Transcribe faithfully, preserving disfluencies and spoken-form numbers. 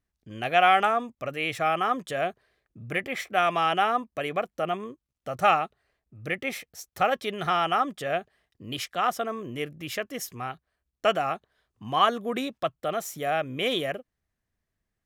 नगराणां प्रदेशानां च ब्रिटिश्नामानां परिवर्तनं तथा ब्रिटिश् स्थलचिह्नानां च निष्कासनं निर्दिशति स्म, तदा माल्गुडी पत्तनस्य मेयर्